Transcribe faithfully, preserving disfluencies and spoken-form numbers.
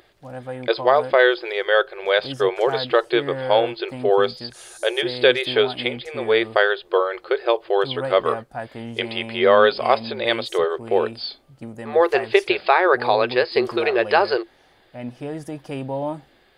whatever you As call wildfires it, in the American West grow more destructive of homes and forests, a new study shows changing the way fires burn could help forests recover. M T P R's Austin Amestoy reports. More than fifty fire ecologists, including a dozen. And here's the cable